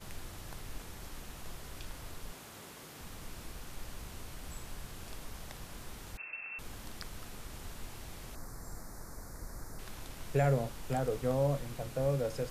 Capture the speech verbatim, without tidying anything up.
Claro, claro, yo encantado de hacer